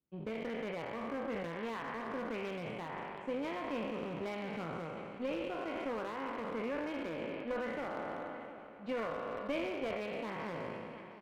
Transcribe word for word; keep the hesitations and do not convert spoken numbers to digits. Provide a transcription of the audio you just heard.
Intérprete de apóstrofe María, apóstrofe bienestar, señala que en su cumpleaños once le hizo sexo oral y posteriormente lo besó. Yo, Denis de Sánchez.